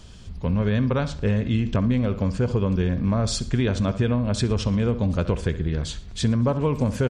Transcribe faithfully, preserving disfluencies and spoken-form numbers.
con nueve hembras, eh, y también el concejo donde más crías nacieron ha sido Somiedo con catorce crías. Sin embargo, el concejo